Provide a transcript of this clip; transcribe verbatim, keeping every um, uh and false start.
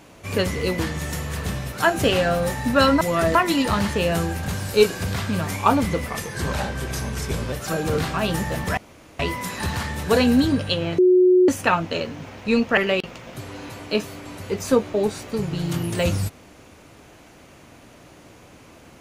because it was on sale. Well, not, not really on sale. It, you know, all of the products were always on sale. That's why you're buying them, right? right? What I mean is discounted. Yung price, like, if it's supposed to be like